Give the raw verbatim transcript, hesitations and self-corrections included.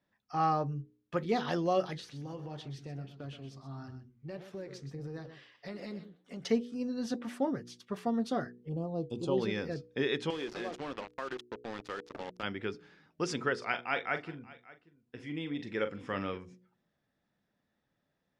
Um, but yeah, I love I just love watching stand-up specials on Netflix and things like that, and and and taking it as a performance. It's performance art, you know, like it totally is. It, it, it totally is. And it's one of the hardest performance arts of all time because, listen, Chris, I I, I can if you need me to get up in front of